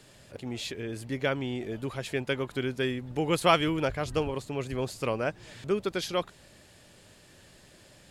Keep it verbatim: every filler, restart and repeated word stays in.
jakimiś zbiegami Ducha Świętego, który tutaj błogosławił na każdą po prostu możliwą stronę. Był to też rok